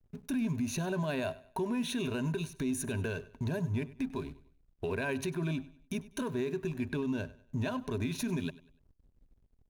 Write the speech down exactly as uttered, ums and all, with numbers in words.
ഇത്രയും വിശാലമായ commercial rental space കണ്ട് ഞാൻ ഞെട്ടിപ്പോയി. ഒരാഴ്ചയ്ക്കുള്ളിൽ ഇത്ര വേഗത്തിൽ കിട്ടുമെന്ന് ഞാൻ പ്രതീക്ഷിച്ചിരുന്നില്ല.